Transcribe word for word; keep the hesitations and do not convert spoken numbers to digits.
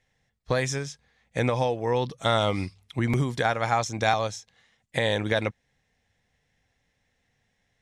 places in the whole world. Um, we moved out of a house in Dallas, and we got an